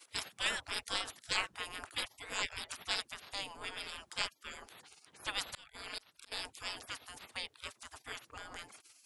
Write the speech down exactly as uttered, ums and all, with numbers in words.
Despite Nicholas clapping and Christy Lightman despite just saying women on platforms, she was so earnest and transist and sweet just to the first moment.